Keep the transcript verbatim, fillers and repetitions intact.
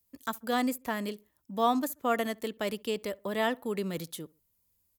അഫ്ഗാനിസ്ഥാനിൽ ബോംബ് സ്ഫോടനത്തിൽ പരിക്കേറ്റ് ഒരാൾ കൂടി മരിച്ചു.